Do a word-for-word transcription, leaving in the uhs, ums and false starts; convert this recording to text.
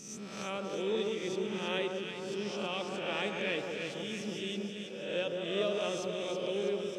an oder die Gesundheit zu stark beeinträchtigt. In diesem Sinn werden wir das Moratorium